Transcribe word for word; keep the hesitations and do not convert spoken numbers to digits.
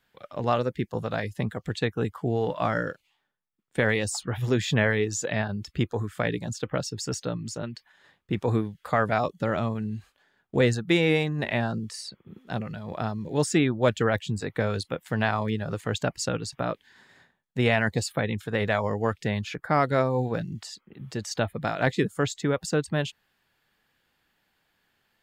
a lot of the people that I think are particularly cool are various revolutionaries and people who fight against oppressive systems and people who carve out their own ways of being. And I don't know, um, we'll see what directions it goes. But for now, you know, the first episode is about the anarchists fighting for the eight-hour workday in Chicago, and did stuff about, actually the first two episodes mentioned